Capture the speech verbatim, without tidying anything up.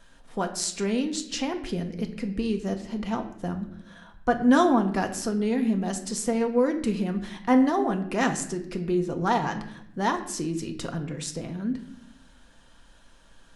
What strange champion it could be that had helped them. But no one got so near him as to say a word to him, and no one guessed it could be the lad. That's easy to understand.